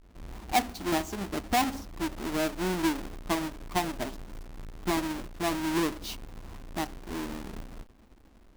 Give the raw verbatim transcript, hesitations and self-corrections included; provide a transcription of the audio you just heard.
Actually, I think the best people were really converts from, from which, but uh,